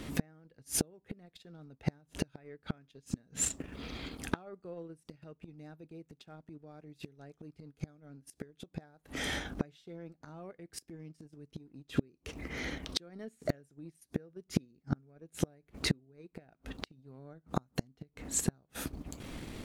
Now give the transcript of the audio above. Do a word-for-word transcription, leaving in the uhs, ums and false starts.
found a soul connection on the path to higher consciousness. Our goal is to help you navigate the choppy waters you're likely to encounter on the spiritual path by sharing our experiences with you each week. Join us as we spill the tea on what it's like to wake up to your authentic self.